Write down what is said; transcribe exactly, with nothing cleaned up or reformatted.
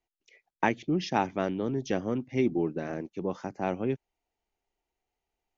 اکنون شهروندان جهان پی بردهاند که با خطرهای